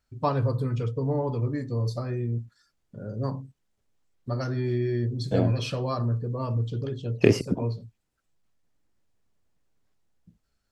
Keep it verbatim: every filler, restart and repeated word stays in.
il pane fatto in un certo modo, capito? Sai, eh, no, magari come si chiama la Eh, shawarma, il kebab, eccetera, eccetera, sì, sì. queste cose.